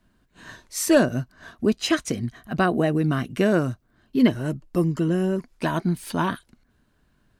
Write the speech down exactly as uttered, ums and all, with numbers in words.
So we're chatting about where we might go. You know, a bungalow, garden flat.